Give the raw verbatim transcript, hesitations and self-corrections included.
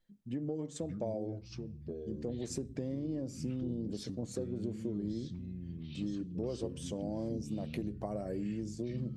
de Morro de São Paulo. Então você tem, assim, você consegue usufruir de boas opções naquele paraíso